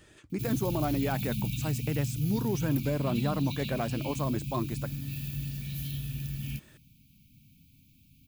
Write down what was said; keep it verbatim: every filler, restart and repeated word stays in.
Miten suomalainen jääkiekko saisi edes murusen verran Jarmo Kekäläisen osaamispankista